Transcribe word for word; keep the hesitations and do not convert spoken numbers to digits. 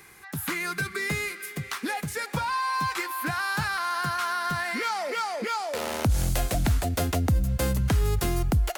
Feel the beat, let your body fly. Go, go, go.